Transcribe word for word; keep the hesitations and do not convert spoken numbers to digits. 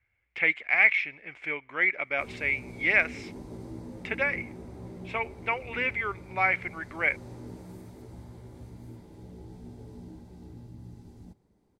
take action, and feel great about saying yes today. So don't live your life in regret.